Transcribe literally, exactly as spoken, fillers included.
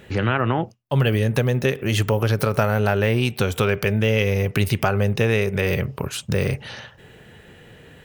o no. Hombre, evidentemente, y supongo que se tratará en la ley, todo esto depende principalmente de, de, pues de,